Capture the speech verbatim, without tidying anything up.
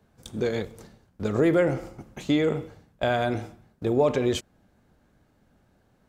the, the river here, and the water is